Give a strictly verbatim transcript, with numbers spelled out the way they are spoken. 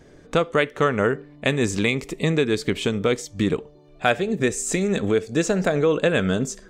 top right corner and is linked in the description box below. Having this scene with disentangled elements